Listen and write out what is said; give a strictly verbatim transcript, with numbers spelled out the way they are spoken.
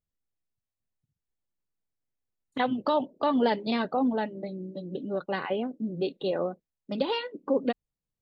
Xong có có một lần nha, có một lần mình mình bị ngược lại á, mình bị kiểu mình ghét cuộc đời